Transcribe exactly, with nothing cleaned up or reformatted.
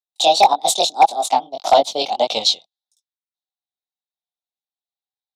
Kirche am östlichen Ortsausgang mit Kreuzweg an der Kirche.